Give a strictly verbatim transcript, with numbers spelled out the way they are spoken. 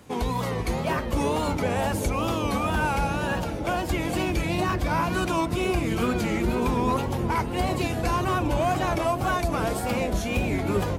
E a culpa é sua. Antes de vir a casa do que iludido, acreditar no amor já não faz mais sentido.